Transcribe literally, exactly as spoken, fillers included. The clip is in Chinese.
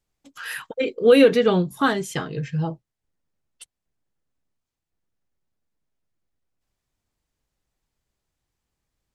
我我有这种幻想，有时候。